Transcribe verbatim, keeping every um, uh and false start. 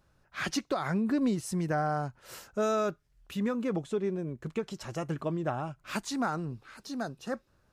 아직도 앙금이 있습니다. 어, 비명계 목소리는 급격히 잦아들 겁니다. 하지만 하지만 제